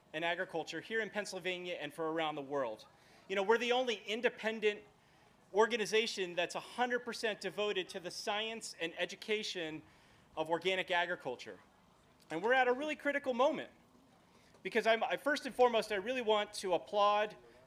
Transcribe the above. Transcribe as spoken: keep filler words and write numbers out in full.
in agriculture here in Pennsylvania and for around the world. You know, we're the only independent organization that's one hundred percent devoted to the science and education of organic agriculture. And we're at a really critical moment because I'm, I, first and foremost, I really want to applaud